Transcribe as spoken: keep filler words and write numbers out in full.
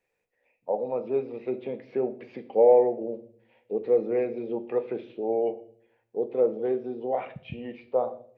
Algumas vezes você tinha que ser o psicólogo, outras vezes o professor, outras vezes o artista.